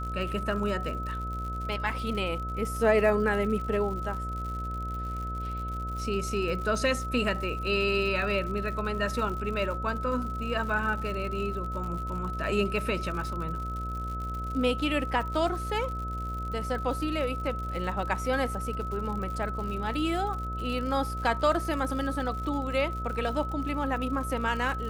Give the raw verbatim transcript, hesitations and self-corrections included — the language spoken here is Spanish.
que hay que estar muy atenta. Me imaginé, esa era una de mis preguntas. Sí, sí, entonces fíjate, eh, a ver, mi recomendación, primero, ¿cuántos días vas a querer ir o cómo, cómo está? ¿Y en qué fecha más o menos? Me quiero ir catorce, de ser posible, viste, en las vacaciones, así que pudimos mechar con mi marido, irnos catorce más o menos en octubre, porque los dos cumplimos la misma semana,